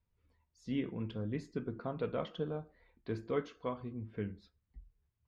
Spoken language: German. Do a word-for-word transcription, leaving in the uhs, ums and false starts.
Siehe unter Liste bekannter Darsteller des deutschsprachigen Films.